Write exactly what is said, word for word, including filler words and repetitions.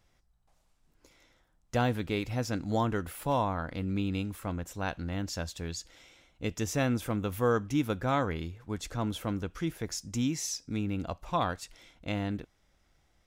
Divagate hasn't wandered far in meaning from its Latin ancestors. It descends from the verb divagare, which comes from the prefix dis, meaning apart, and